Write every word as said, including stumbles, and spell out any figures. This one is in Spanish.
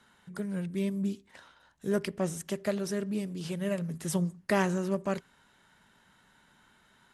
con Airbnb. Lo que pasa es que acá los Airbnb generalmente son casas o apartamentos